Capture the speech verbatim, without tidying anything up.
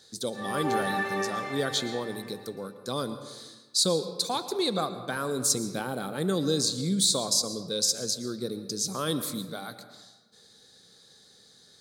don't mind dragging things out. We actually wanted to get the work done. So talk to me about balancing that out. I know, Liz, you saw some of this as you were getting design feedback.